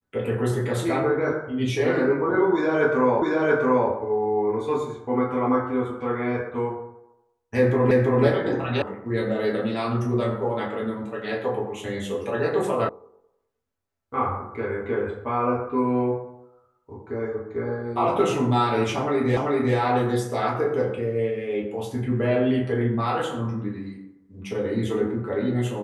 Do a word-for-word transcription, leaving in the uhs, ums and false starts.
perché queste Sì, cascate mi perché eh, non dicevi, volevo guidare troppo, guidare troppo, non so se si può mettere la macchina sul traghetto. è il problema, il problema è che il traghetto, per cui andare da Milano giù da Ancona a prendere un traghetto ha poco senso. Il traghetto fa da... Ah, ok, ok, sparato, ok, ok. Alto e sul mare, diciamo l'idea- diciamo l'ideale d'estate perché i posti più belli per il mare sono giù di lì, cioè le isole più carine sono